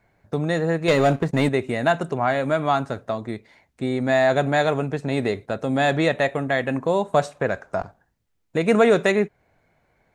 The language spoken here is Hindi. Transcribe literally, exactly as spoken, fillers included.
तुमने जैसे कि वन पीस नहीं देखी है ना, तो तुम्हारे मैं मान सकता हूँ कि कि मैं अगर मैं अगर वन पीस नहीं देखता तो मैं भी अटैक ऑन टाइटन को फर्स्ट पे रखता। लेकिन वही होता है कि